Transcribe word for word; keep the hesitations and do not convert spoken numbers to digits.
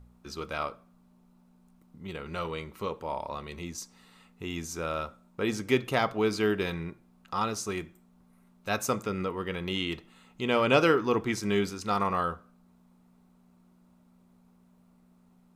without, you know, knowing football. I mean, he's he's uh, but he's a good cap wizard, and honestly, that's something that we're going to need. You know, another little piece of news that's not on our